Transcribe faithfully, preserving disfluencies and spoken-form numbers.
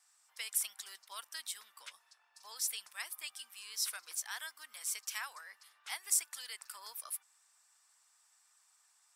Picks include Porto Junco, boasting breathtaking views from its Aragonesa Tower and the secluded cove of